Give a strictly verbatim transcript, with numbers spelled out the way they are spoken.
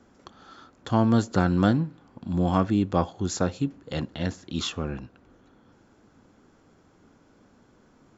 Thomas Dunman Moulavi Babu Sahib and S Iswaran